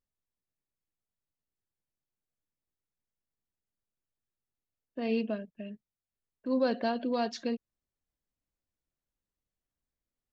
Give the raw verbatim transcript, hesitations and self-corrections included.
सही बात है। तू बता, तू आजकल।